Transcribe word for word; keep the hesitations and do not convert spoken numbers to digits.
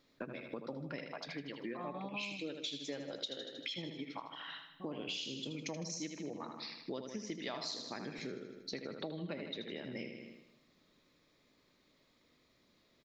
的美国东北吧，就是纽约到波士顿之间的这一片地方，或者是就是中西部嘛。我自己比较喜欢就是这个东北这边那